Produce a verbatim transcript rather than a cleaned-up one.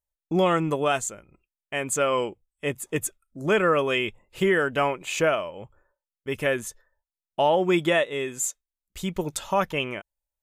learned the lesson. And so it's it's literally hear, don't show, because all we get is people talking